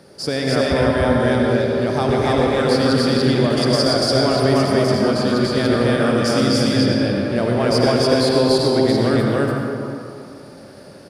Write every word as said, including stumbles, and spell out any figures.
saying in our program that, you know, how we handle our season key to our success. So we want to make as much as we can early on the season, and, you know, we want to schedule school so we can learn and learn.